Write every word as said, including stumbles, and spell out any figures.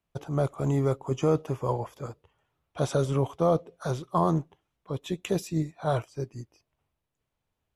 مکانی و کجا اتفاق افتاد؟ پس از رخداد از آن با چه کسی حرف زدید؟